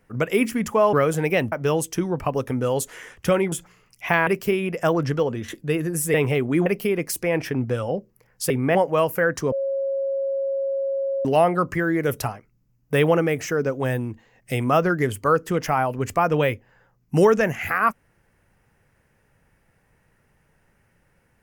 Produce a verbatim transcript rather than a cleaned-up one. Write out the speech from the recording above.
But H B twelve rose, and again, bills, two Republican bills. Tony had Medicaid eligibility. They, this is saying, hey, we want a Medicaid expansion bill, say men want welfare to a longer period of time. They want to make sure that when a mother gives birth to a child, which, by the way, more than half